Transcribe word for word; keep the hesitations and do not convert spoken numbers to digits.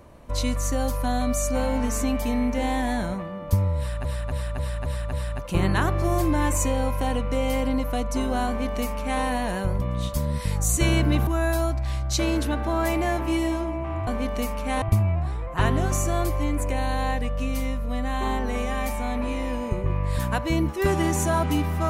Itself, I'm slowly sinking down. I, I, I, I, I cannot pull myself out of bed, and if I do, I'll hit the couch. Save me, world, change my point of view. I'll hit the couch. I know something's gotta give when I lay eyes on you. I've been through this all before.